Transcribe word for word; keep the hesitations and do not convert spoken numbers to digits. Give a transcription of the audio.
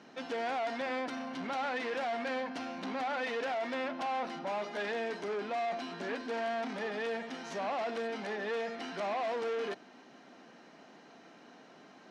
जाने मायरा में मायरा में आख बाके गुलाब में साल में गाँव